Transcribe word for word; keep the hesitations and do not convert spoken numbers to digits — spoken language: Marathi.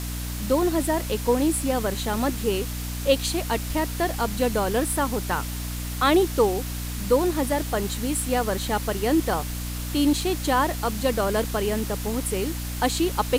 दोन हजार एकोणीस या वर्षामध्ये एकशे अठ्ठ्याहत्तर अब्ज डॉलर्सचा होता आणि तो दोन हजार पंचवीस या वर्षापर्यंत तीनशे चार अब्ज डॉलरपर्यंत पोहोचेल अशी अपेक्षा